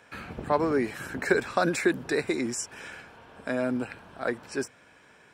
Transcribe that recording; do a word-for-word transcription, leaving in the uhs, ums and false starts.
probably a good hundred days, and I just